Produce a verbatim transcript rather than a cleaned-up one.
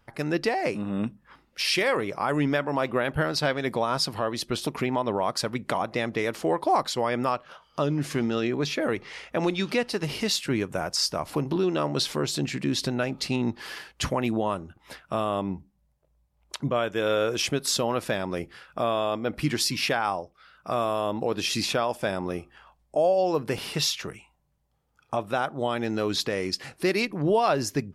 back in the day. Mm-hmm. Sherry, I remember my grandparents having a glass of Harvey's Bristol Cream on the rocks every goddamn day at four o'clock. So I am not unfamiliar with sherry. And when you get to the history of that stuff, when Blue Nun was first introduced in nineteen twenty-one, um, by the Schmidt-Sona family, um, and Peter Sechal, um, or the Sechal family, all of the history of that wine in those days, that it was the